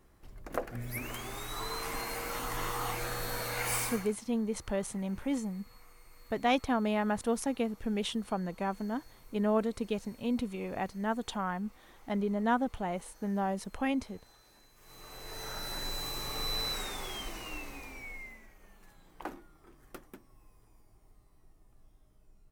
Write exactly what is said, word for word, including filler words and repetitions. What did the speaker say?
for visiting this person in prison, but they tell me I must also get permission from the governor in order to get an interview at another time and in another place than those appointed.